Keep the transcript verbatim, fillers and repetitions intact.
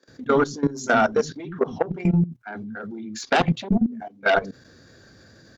doses uh, this week. We're hoping, and uh, we expect to, and uh,